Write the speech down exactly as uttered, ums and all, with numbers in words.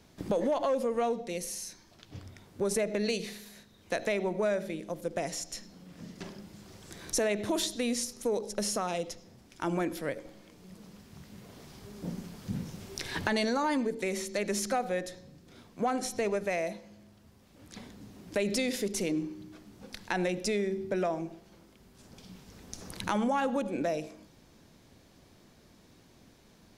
But what overrode this was their belief that they were worthy of the best. So they pushed these thoughts aside and went for it. And in line with this, they discovered, once they were there, they do fit in and they do belong. And why wouldn't they?